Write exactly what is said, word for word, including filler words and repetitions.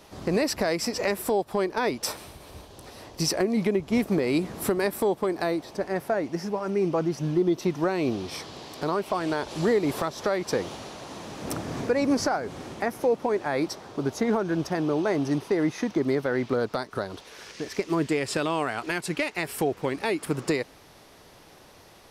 In this case, it's f four point eight. It is only going to give me from f four point eight to f eight. This is what I mean by this limited range. And I find that really frustrating. But even so, f four point eight with a two hundred ten millimeter lens in theory should give me a very blurred background. Let's get my D S L R out. Now to get f four point eight with a D S L R,